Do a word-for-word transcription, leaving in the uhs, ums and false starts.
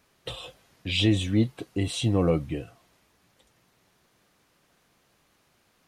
Jésuite et sinologue.